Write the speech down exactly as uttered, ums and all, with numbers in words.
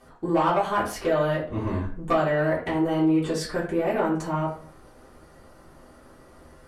lava hot skillet, mm-hmm. butter, and then you just cook the egg on top.